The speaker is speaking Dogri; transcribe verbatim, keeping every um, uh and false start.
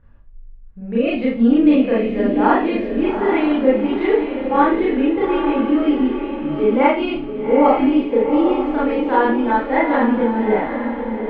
में यकीन नहीं करी सकदा जे इस रेलगड्डी च पंज मिंट दी देरी होई ही, जेल्लै कि ओह् अपनी सटीक समें सारणी आस्तै जानी जंदी ऐ।